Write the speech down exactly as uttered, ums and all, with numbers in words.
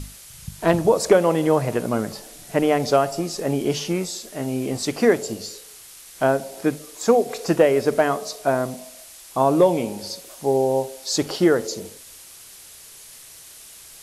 And what's going on in your head at the moment? Any anxieties, any issues, any insecurities? Uh, the talk today is about um, our longings for security.